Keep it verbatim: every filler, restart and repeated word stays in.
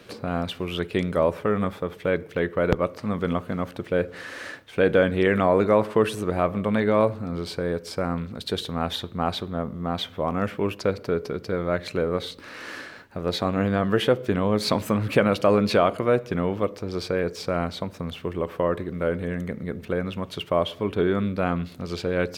Uh, I suppose as a keen golfer, and I've, I've played played quite a bit, and I've been lucky enough to play to play down here in all the golf courses that we have in Donegal. And as I say, it's um it's just a massive, massive, massive honour, I suppose, to to to, to have actually this have this honorary membership. You know, it's something I'm kind of still in shock about. You know, but as I say, it's uh, something I suppose to look forward to getting down here and getting getting playing as much as possible too. And um, as I say, out,